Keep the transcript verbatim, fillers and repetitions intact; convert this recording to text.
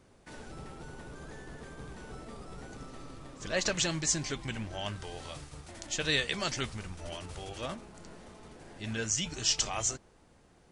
Vielleicht habe ich auch ein bisschen Glück mit dem Hornbohrer. Ich hatte ja immer Glück mit dem Hornbohrer. In der Siegesstraße